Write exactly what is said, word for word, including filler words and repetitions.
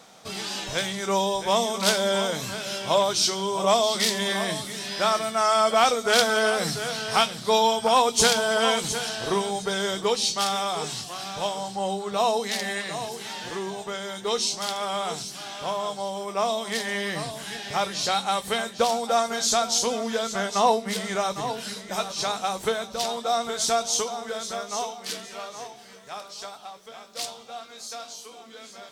پیروان عاشورایی در نبرد حق و باطل رو به دشمن با مولایی رو به دشمن با مولایی در شعف دادن صد سوی منا میرد در شعف دادن صد سوی منا میرد در شعف دادن صد سوی